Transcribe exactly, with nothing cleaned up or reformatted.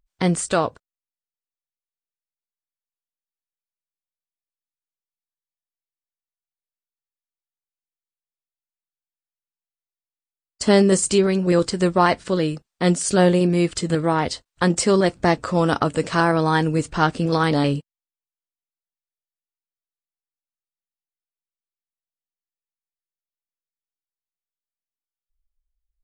and stop. Turn the steering wheel to the right fully, and slowly move to the right, until left back corner of the car align with parking line A.